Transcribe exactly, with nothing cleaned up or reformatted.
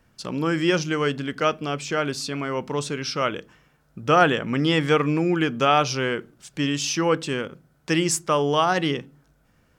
Со мной вежливо и деликатно общались, все мои вопросы решали. Далее, мне вернули даже в пересчете триста лари